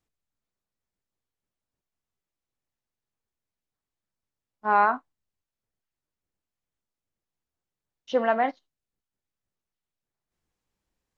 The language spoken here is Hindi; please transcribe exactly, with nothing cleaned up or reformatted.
हाँ। शिमला मिर्च।